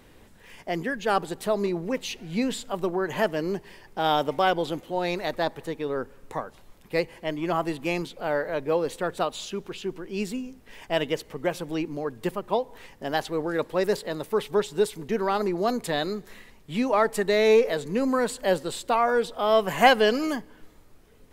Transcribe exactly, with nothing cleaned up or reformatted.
And your job is to tell me which use of the word heaven uh, the Bible's employing at that particular part. Okay? And you know how these games are, uh, go? It starts out super, super easy, and it gets progressively more difficult. And that's where we're going to play this. And the first verse of this from Deuteronomy one ten, you are today as numerous as the stars of heaven.